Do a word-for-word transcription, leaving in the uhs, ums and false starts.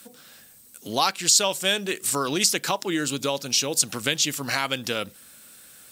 lock yourself in for at least a couple years with Dalton Schultz and prevent you from having to